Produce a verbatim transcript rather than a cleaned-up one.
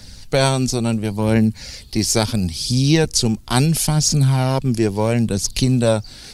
sperren, sondern wir wollen die Sachen hier zum Anfassen haben. Wir wollen, dass Kinder